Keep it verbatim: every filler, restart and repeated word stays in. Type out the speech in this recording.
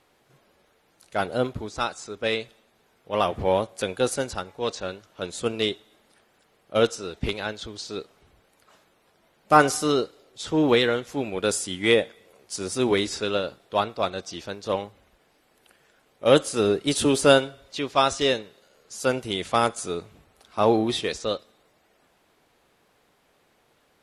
感恩菩萨慈悲，我老婆整个生产过程很顺利，儿子平安出世。但是初为人父母的喜悦只是维持了短短的几分钟。儿子一出生就发现身体发紫，毫无血色。